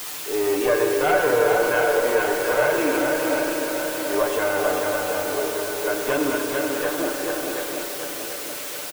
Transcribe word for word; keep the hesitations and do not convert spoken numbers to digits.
eh, y al entrar la actividad electoral y vaya planteando una